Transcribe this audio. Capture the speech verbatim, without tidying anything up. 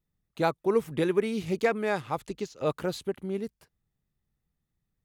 کیٛاہ قَُلُف ڈیلیوری ہیٚکیٛاہ مےٚ ہفتہٕ کِس أخرس پٮ۪ٹھ مٕلِتھ؟